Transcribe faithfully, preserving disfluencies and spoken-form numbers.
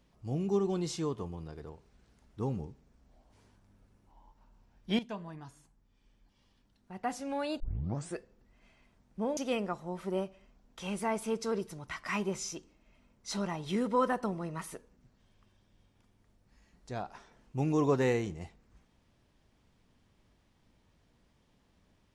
モンゴル語にしようと思うんだけど、どう思う？いいと思います。私もいいと思います。モンゴル資源が豊富で経済成長率も高いですし、将来有望だと思います。じゃあモンゴル語でいいね。